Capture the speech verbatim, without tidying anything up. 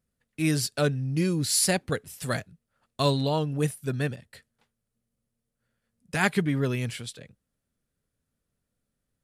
is a new separate threat along with the Mimic. That could be really interesting.